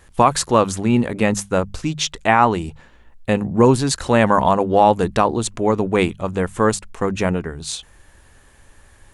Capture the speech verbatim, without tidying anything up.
Foxgloves lean against the pleached alley, and roses clamor on a wall that doubtless bore the weight of their first progenitors.